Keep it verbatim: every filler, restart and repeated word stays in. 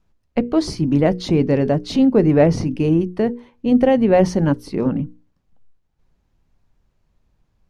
È possibile accedere da cinque diversi gate in tre diverse nazioni.